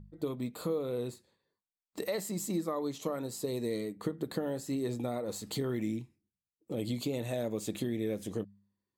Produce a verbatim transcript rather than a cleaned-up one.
though, because the S E C is always trying to say that cryptocurrency is not a security. Like, you can't have a security that's a crypto.